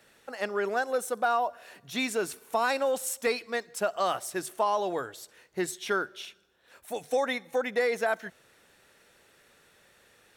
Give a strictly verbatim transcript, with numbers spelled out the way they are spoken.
and relentless about Jesus' final statement to us, his followers, his church. forty, forty days after